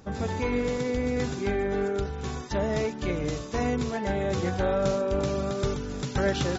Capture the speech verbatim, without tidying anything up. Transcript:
Forgive you, take it then whenever you go. Precious